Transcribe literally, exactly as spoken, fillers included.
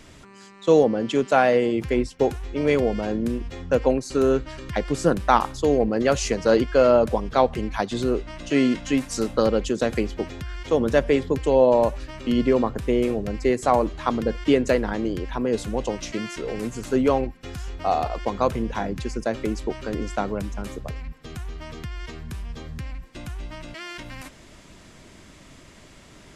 所以我们就在 Facebook， 因为我们的公司还不是很大，所以我们要选择一个广告平台，就是最最值得的就在 Facebook。所以我们在 Facebook 做 video marketing， 我们介绍他们的店在哪里，他们有什么种裙子，我们只是用呃广告平台，就是在 Facebook 跟 Instagram 这样子吧。